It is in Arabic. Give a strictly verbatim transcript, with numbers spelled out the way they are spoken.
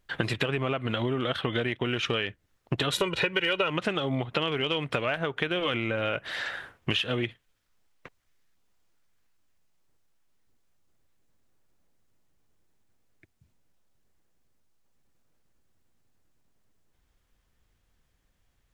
انت بتاخدي ملعب من اوله لاخره جري كل شويه؟ انت اصلا بتحبي الرياضه عامه او مهتمه بالرياضه ومتابعاها وكده، ولا مش قوي؟